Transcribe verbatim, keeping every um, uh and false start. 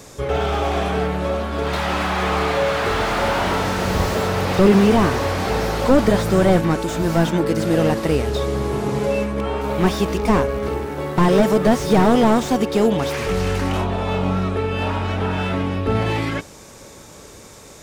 Τολμηρά, κόντρα στο ρεύμα του συμβιβασμού και της μυρολατρείας. Μαχητικά, παλεύοντας για όλα όσα δικαιούμαστε.